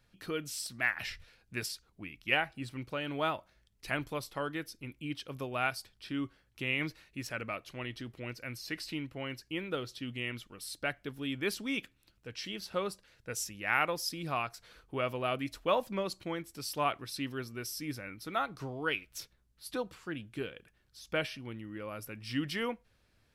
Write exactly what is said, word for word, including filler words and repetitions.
could smash this week. Yeah, he's been playing well. ten plus targets in each of the last two games. He's had about twenty-two points and sixteen points in those two games, respectively. This week, the Chiefs host the Seattle Seahawks, who have allowed the twelfth most points to slot receivers this season. So not great, still pretty good, especially when you realize that Juju